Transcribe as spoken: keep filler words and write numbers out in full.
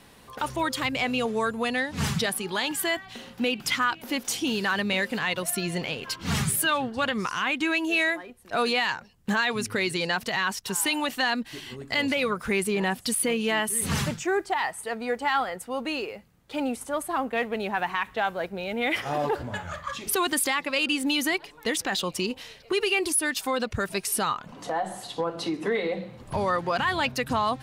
A four-time Emmy Award winner, Jesse Langseth, made top fifteen on American Idol Season eight. So what am I doing here? Oh yeah, I was crazy enough to ask to sing with them, and they were crazy enough to say yes. The true test of your talents will be, can you still sound good when you have a hack job like me in here? Oh, come on. So with a stack of eighties music, their specialty, we begin to search for the perfect song. Test, one, two, three. Or what I like to call